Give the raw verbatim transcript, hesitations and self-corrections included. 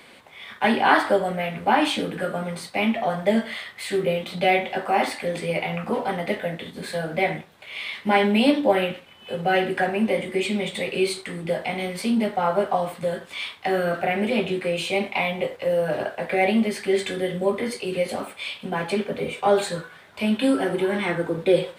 I asked government why should government spend on the students that acquire skills here and go another country to serve them. My main point by becoming the education minister is to the enhancing the power of the uh, primary education and uh, acquiring the skills to the remotest areas of Himachal Pradesh. Also, thank you everyone. Have a good day.